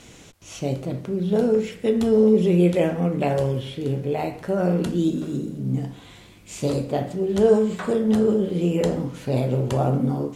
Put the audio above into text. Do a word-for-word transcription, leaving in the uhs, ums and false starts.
C'est un pouzoche que nous irons là-haut sur la colline. C'est à pouzoche que nous irons faire voir nos